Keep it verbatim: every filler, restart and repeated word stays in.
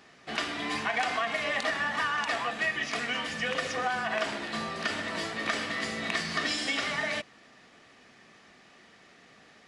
I got my head high and my baby sure looks just right.